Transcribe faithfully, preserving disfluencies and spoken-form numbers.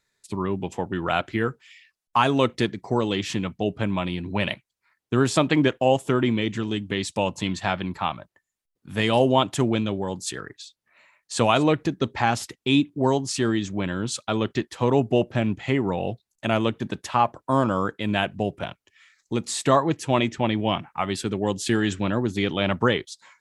through before we wrap here. I looked at the correlation of bullpen money and winning. There is something that all thirty Major League Baseball teams have in common. They all want to win the World Series. So I looked at the past eight World Series winners. I looked at total bullpen payroll, and I looked at the top earner in that bullpen. Let's start with twenty twenty-one. Obviously, the World Series winner was the Atlanta Braves.